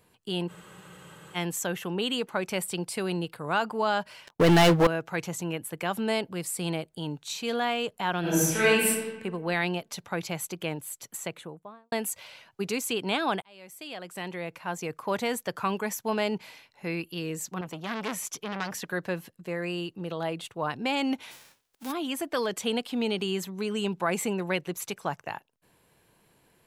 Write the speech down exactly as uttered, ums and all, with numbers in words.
in and social media protesting too in Nicaragua when they were protesting against the government. We've seen it in Chile, out on the streets, people wearing it to protest against sexual violence. We do see it now on A O C. Alexandria Ocasio-Cortez, the congresswoman who is one of the youngest in amongst a group of very middle-aged white men. Why is it the Latina community is really embracing the red lipstick like that?